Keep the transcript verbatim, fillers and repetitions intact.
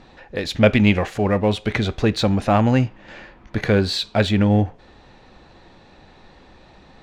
It's maybe nearer four hours because I played some with Amelie, because as you know,